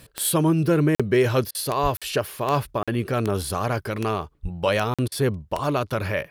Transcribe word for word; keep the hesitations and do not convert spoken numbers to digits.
سمندر میں بے حد صاف شفاف پانی کا نظارہ کرنا بیان سے بالاتر ہے!